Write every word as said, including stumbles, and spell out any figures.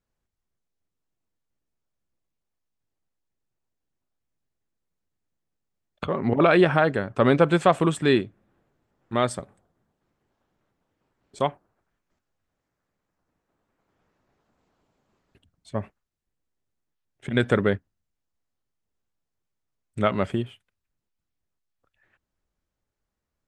خ- ولا اي حاجه. طب انت بتدفع فلوس ليه مثلا؟ صح. صح. فين التربيه؟ لا مفيش.